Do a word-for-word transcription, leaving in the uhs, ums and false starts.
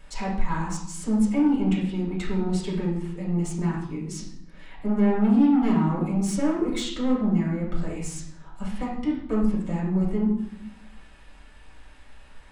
had passed since any interview between Mister Booth and Miss Matthews, and their meeting now in so extraordinary a place affected both of them with an